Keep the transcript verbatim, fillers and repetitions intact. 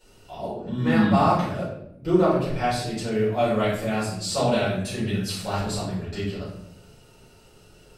Oh, mm. Mount Barker built up a capacity to over eight thousand, sold out in two minutes flat or something ridiculous.